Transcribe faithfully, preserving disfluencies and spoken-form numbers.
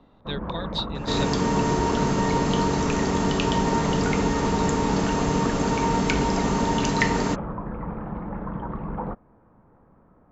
Their parts in